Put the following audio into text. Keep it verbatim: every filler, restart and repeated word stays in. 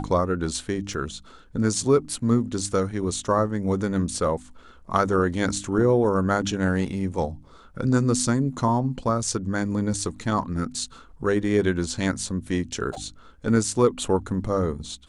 clouded his features, and his lips moved as though he was striving within himself, either against real or imaginary evil. And then the same calm, placid manliness of countenance radiated his handsome features, and his lips were composed.